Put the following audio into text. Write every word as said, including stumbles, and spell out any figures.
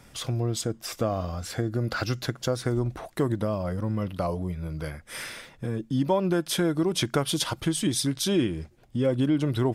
선물 세트다, 세금 다주택자 세금 폭격이다 이런 말도 나오고 있는데 예, 이번 대책으로 집값이 잡힐 수 있을지 이야기를 좀 들어